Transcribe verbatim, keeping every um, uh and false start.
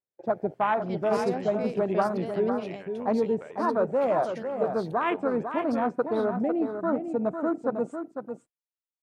chapter five and verses twenty, twenty-one, and twenty-two, and you'll discover there that the writer is telling us that there are many fruits, and the fruits of the